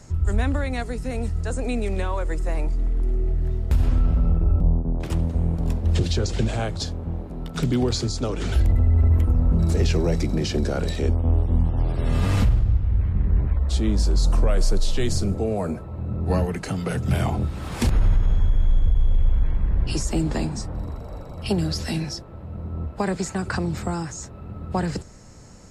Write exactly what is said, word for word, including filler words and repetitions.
Remembering everything doesn't mean you know everything. We've just been hacked. Could be worse than Snowden. Facial recognition got a hit. Jesus Christ, that's Jason Bourne. Why would he come back now? He's seen things. He knows things. What if he's not coming for us? What if it's